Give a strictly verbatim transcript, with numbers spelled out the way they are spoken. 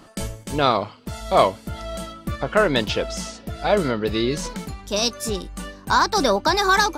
No. Oh. Hakarimen chips. I remember these. ケチ。後でお金払う。